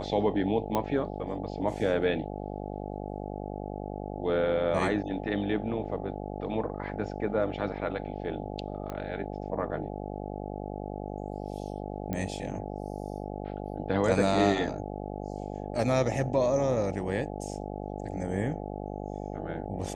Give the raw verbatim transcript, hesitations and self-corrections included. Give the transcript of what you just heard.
عصابة بيموت مافيا، تمام، بس مافيا ياباني، وعايز ايوه ينتقم لابنه، فبتمر احداث كده. مش عايز احرق لك الفيلم، يا ريت تتفرج عليه. ماشي يعني. انت هواياتك انا ايه؟ انا بحب اقرا روايات اجنبيه، تمام. وبس